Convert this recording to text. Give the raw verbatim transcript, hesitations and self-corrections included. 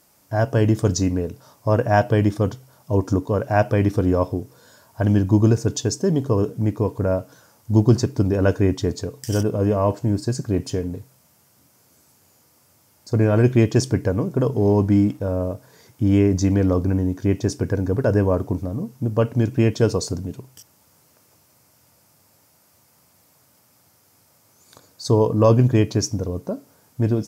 App ID for Gmail are app ID for outlook are app ID for Yahoo అని మీరు గూగుల్లో search చేస్తే మీకు మీకు అక్కడ గూగుల్ చెప్తుంది ఎలా క్రియేట్ చేయొచ్చో. మీరు అది అది ఆప్షన్ యూస్ చేసి క్రియేట్ చేయండి. సో నేను ఆల్రెడీ క్రియేట్ చేసి పెట్టాను ఇక్కడ ఓబీ ఈఏ జీమెయిల్ లాగిన్ నేను క్రియేట్ చేసి పెట్టాను కాబట్టి అదే వాడుకుంటున్నాను. బట్ మీరు క్రియేట్ చేయాల్సి వస్తుంది మీరు. సో లాగిన్ క్రియేట్ చేసిన తర్వాత మీరు